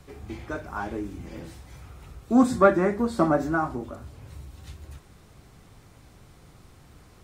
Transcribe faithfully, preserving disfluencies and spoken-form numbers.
दिक्कत आ रही है, उस वजह को समझना होगा।